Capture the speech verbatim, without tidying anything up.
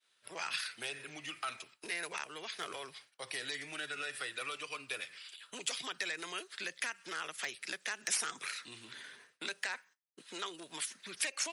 waaw mais mujjul antu. nee na waaw lu wax na loolu. ok léegi mu ne da lay fay da la joxoon délai. mu jox ma délai na ma le quatre naa la fay le quatre décembre. le quatre nangu ma fekk foofu